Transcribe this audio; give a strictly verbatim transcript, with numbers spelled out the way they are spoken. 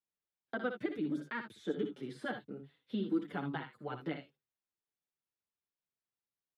But Pippi was absolutely certain he would come back one day.